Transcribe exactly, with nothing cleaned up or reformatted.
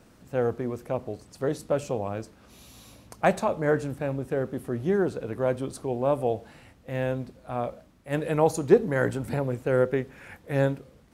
therapy with couples. It's very specialized. I taught marriage and family therapy for years at a graduate school level, and, uh, and, and also did marriage and family therapy. And